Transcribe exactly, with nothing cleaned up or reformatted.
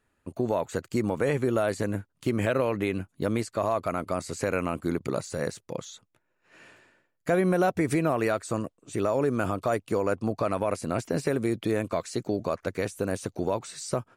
Kuvaukset Kimmo Vehviläisen, Kim Heroldin ja Miska Haakanan kanssa Serenan kylpylässä Espoossa. Kävimme läpi finaalijakson, sillä olimmehan kaikki olleet mukana varsinaisten selviytyjien kaksi kuukautta kestäneissä kuvauksissa